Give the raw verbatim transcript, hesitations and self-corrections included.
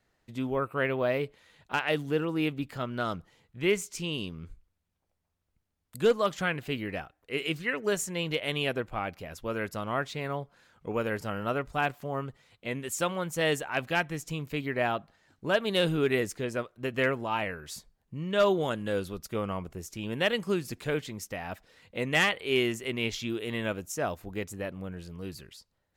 to do work right away. I, I literally have become numb. This team, good luck trying to figure it out. If you're listening to any other podcast, whether it's on our channel or whether it's on another platform, and someone says, I've got this team figured out, let me know who it is, because they're liars. No one knows what's going on with this team, and that includes the coaching staff, and that is an issue in and of itself. We'll get to that in winners and losers.